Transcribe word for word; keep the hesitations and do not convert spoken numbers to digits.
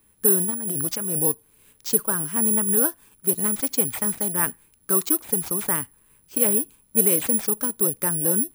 từ năm hai nghìn không trăm mười một. Chỉ khoảng hai mươi năm nữa, Việt Nam sẽ chuyển sang giai đoạn cấu trúc dân số già. Khi ấy, tỷ lệ dân số cao tuổi càng lớn,